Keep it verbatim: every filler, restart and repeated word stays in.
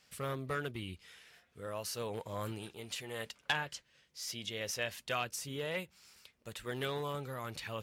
from Burnaby. We're also on the internet at c j s f dot c a, but we're no longer on telephone.